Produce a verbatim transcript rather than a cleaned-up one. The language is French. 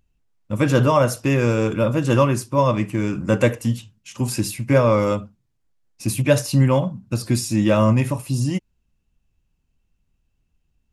En fait, j'adore l'aspect, euh, en fait, j'adore les sports avec euh, de la tactique. Je trouve que c'est super, euh, c'est super stimulant parce que c'est, il y a un effort physique.